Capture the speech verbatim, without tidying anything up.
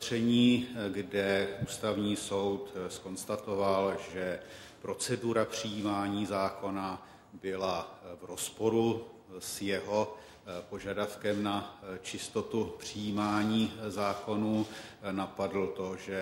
kde Ústavní soud zkonstatoval, že procedura přijímání zákona byla v rozporu s jeho požadavkem na čistotu přijímání zákonů. Napadl to, že